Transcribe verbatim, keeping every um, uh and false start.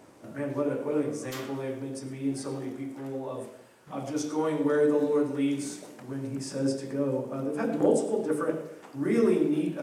Man, what, a, what an example they've been to me and so many people of, of just going where the Lord leads when He says to go. Uh, they've had multiple different really neat